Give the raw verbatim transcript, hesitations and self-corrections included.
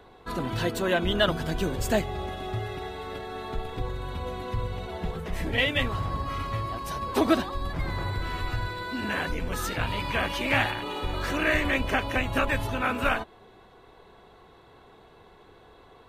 でも隊長やみんなの敵を討ちたい。クレイメンは奴はどこだ？何も知らねえガキがクレイメン閣下に盾つくなんざ。